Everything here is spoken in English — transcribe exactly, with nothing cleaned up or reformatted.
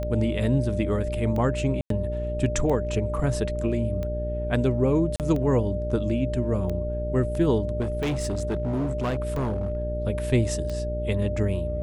when the ends of the earth came marching in to torch and cresset gleam, and the roads of the world that lead to Rome were filled with faces that moved like foam, like faces in a dream.